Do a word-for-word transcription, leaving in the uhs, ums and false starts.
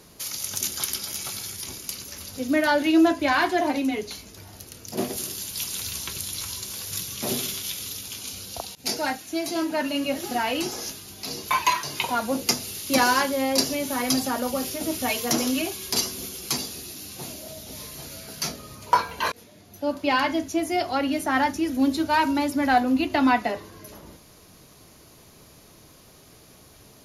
इसमें डाल रही हूँ मैं प्याज और हरी मिर्च। इसको अच्छे से हम कर लेंगे फ्राई। साबुत प्याज है, इसमें सारे मसालों को अच्छे से फ्राई कर लेंगे। तो प्याज अच्छे से और ये सारा चीज भून चुका है। अब मैं इसमें डालूंगी टमाटर।